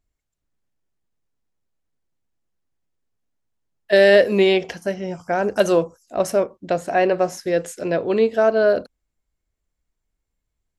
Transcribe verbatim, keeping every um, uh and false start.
Äh, nee, tatsächlich noch gar nicht. Also, außer das eine, was wir jetzt an der Uni gerade